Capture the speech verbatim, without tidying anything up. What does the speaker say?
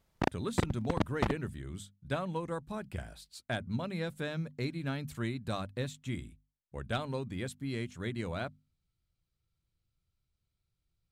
To listen to more great interviews, download our podcasts at money f m eight nine three dot s g or download the S B H radio app